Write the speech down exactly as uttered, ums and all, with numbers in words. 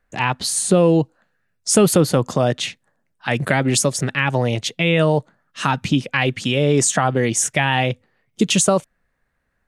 The app's so, so, so, so clutch. I can grab yourself some Avalanche Ale, Hot Peak I P A, Strawberry Sky. Get yourself